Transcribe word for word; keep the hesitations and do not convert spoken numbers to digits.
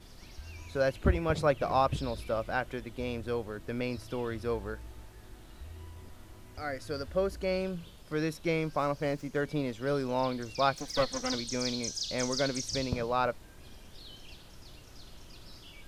So that's pretty much like the optional stuff after the game's over, the main story's over. Alright, so the post-game for this game, Final Fantasy thirteen, is really long. There's lots of stuff we're going to be doing, and we're going to be spending a lot of